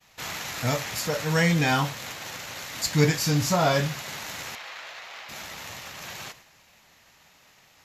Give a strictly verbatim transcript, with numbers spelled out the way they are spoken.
Oh, it's starting to rain now. It's good it's inside.